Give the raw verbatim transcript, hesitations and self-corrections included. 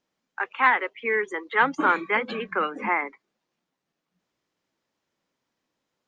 A cat appears and jumps on Dejiko's head.